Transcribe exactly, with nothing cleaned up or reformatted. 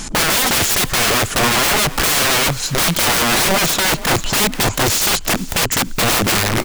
The Lady separated from Lana Prahlad, making a never-so complete and persistent portrait of Abraham.